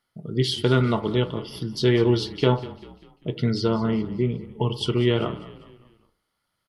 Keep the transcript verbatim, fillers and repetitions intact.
D isefra n Neɣli ɣef Lezzayer uzekka, akken za a yelli, ur ttru ara.